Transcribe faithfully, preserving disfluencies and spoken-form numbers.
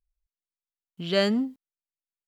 人